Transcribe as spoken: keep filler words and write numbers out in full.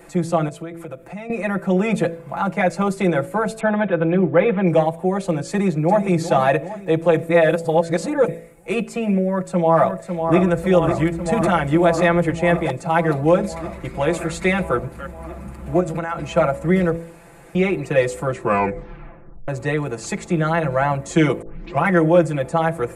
Tucson this week for the Ping Intercollegiate. Wildcats hosting their first tournament at the new Raven Golf Course on the city's northeast side. They played the eighteen more tomorrow. Leading the field is two-time U S amateur champion Tiger Woods. He plays for Stanford. Woods went out and shot a three under eight in today's first round. His day with a sixty-nine in round two. Tiger Woods in a tie for